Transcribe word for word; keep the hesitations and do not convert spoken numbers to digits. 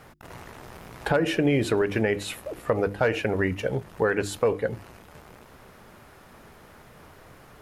Taishanese originates from the Taishan region, where it is spoken.